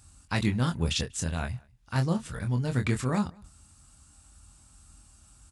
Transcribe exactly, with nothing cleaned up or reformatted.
I do not wish it, said I. I love her and will never give her up.